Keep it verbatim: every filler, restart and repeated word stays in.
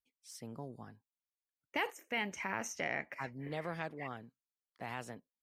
single one. That's fantastic. I've never had one that hasn't